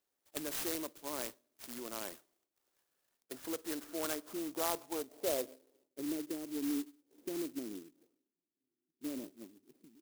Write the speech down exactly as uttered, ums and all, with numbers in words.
And the same applies to you and I. In Philippians four nineteen, God's word says, and my God will meet some of my needs. No, no, no. This is,